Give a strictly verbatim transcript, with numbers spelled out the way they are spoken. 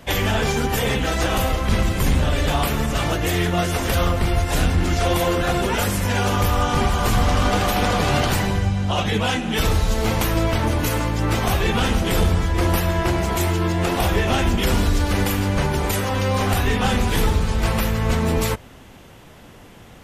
Abhimanyu Abhimanyu Abhimanyu Abhimanyu